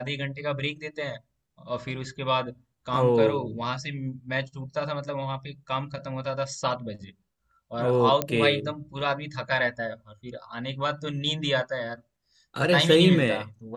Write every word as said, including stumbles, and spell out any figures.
आधे घंटे का ब्रेक देते हैं और फिर उसके बाद ओ। काम करो वहां से। मैच छूटता था, मतलब वहां पे काम खत्म होता था सात बजे। और आओ तो ओके। भाई एकदम पूरा आदमी थका रहता है, और फिर आने के बाद तो नींद ही आता है यार। तो अरे टाइम ही नहीं सही मिलता, में। तो